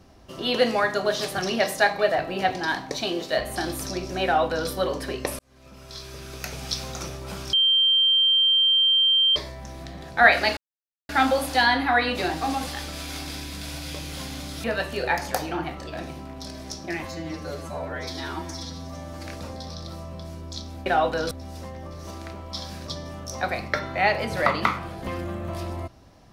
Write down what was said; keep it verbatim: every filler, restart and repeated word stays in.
Even more delicious, and we have stuck with it. We have not changed it since we've made all those little tweaks. All right, my crumble's done. How are you doing? Almost done. You have a few extra. You don't have to, I mean, you don't have to do those all right now. Get all those. Okay, that is ready.